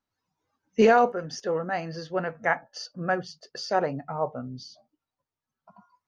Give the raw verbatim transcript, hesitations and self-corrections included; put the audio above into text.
The album still remains as one of Gackt's most selling albums.